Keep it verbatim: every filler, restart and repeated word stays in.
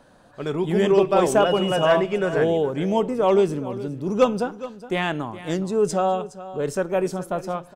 अनि रुकुम रोल्पा पैसा पनि जाने कि नजाने हो रिमोट इज अलवेज रिमोट जुन दुर्गम छ त्यहाँ न एनजिओ छ गैर सरकारी संस्था छ